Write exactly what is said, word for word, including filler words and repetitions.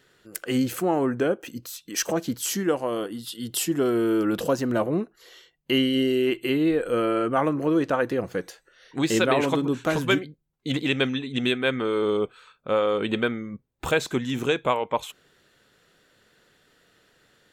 et ils font un hold-up, ils, je crois qu'ils tuent, leur, ils, ils tuent le, le troisième larron, et, et euh, Marlon Brando est arrêté en fait. Oui, c'est et ça, mais je crois, que, je pense même, du... il, il est même, il est même, euh, euh, il est même presque livré par, par